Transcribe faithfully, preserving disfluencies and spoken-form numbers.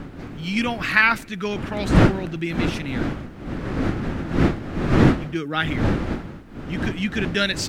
You don't have to go across the world to be a missionary. You can do it right here. You could, you could have done it